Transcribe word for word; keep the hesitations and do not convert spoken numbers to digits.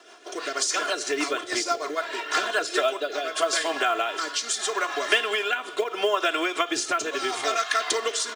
God has delivered people. God has tra uh, transformed our lives. Men, we love God more than we ever started before.